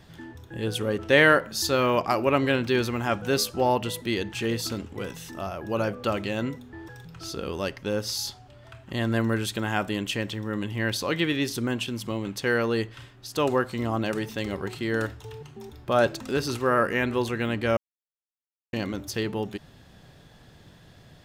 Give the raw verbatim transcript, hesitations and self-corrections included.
is right there. So I, what I'm gonna do is I'm gonna have this wall just be adjacent with uh, what I've dug in, so like this, and then we're just gonna have the enchanting room in here. So I'll give you these dimensions momentarily. Still working on everything over here, but this is where our anvils are gonna go. Enchantment table be